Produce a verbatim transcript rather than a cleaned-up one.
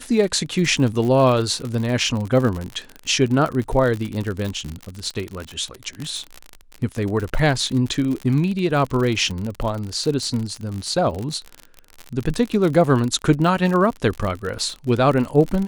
The execution of the laws of the national government should not require the intervention of the state legislatures. If they were to pass into immediate operation upon the citizens themselves, the particular governments could not interrupt their progress without an open